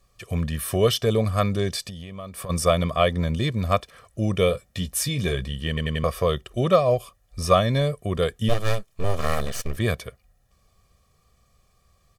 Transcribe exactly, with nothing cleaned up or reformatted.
um die Vorstellung handelt, die jemand von seinem eigenen Leben hat, oder die Ziele, die jemand verfolgt, oder auch seine oder ihre moralischen Werte.